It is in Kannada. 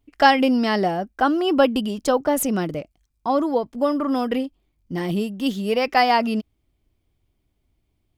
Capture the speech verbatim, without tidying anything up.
ಕಾರ್ಡಿನ್ ಮ್ಯಾಲ ಕಮ್ಮಿ ಬಡ್ಡಿಗಿ ಚೌಕಾಸಿ ಮಾಡ್ದೆ, ಅವ್ರು ಒಪಗೊಂಡ್ರು ನೋಡ್ರಿ, ನಾ ಹಿಗ್ಗಿ ಹೀರಿಕಾಯಿ ಆಗಿನಿ.